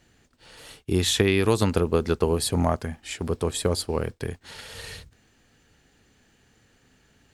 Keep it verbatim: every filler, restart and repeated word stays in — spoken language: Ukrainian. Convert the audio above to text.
І ще й розум треба для того всього мати, щоб то все освоїти.